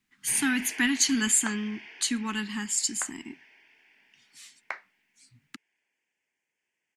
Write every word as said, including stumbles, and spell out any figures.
So it's better to listen to what it has to say.